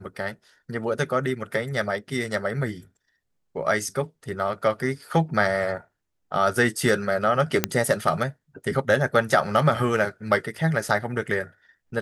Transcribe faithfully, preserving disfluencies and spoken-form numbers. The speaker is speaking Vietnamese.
một cái, như bữa tôi có đi một cái nhà máy kia, nhà máy mì của Ace Cook, thì nó có cái khúc mà ờ, dây chuyền mà nó nó kiểm tra sản phẩm ấy, thì khúc đấy là quan trọng, nó mà hư là mấy cái khác là xài không được liền. Nên